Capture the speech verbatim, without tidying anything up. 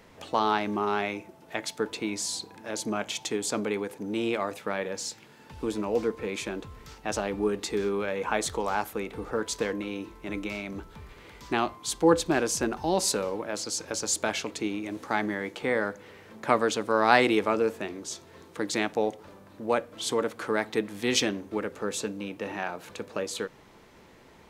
apply my expertise as much to somebody with knee arthritis who's an older patient as I would to a high school athlete who hurts their knee in a game. Now, sports medicine also, as a, as a specialty in primary care, covers a variety of other things. For example, what sort of corrected vision would a person need to have to play certain